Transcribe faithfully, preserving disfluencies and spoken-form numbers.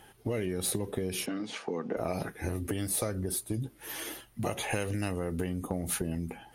Various locations for the ark have been suggested but have never been confirmed.